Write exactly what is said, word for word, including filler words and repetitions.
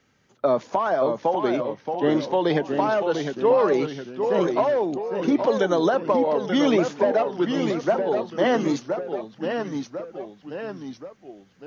Uh, filed, uh, Foley, filed, Foley, James Foley had James filed Foley a story had saying, oh, people in Aleppo people are really fed up with these rebels, man, these rebels, man, these rebels, man, these rebels, man.